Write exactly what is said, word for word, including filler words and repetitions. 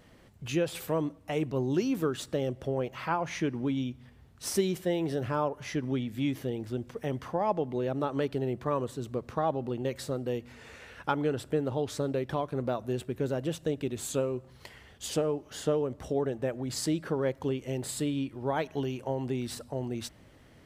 just from a believer standpoint, how should we see things and how should we view things? And, and probably, I'm not making any promises, but probably next Sunday, I'm going to spend the whole Sunday talking about this because I just think it is so, so, so important that we see correctly and see rightly on these, on these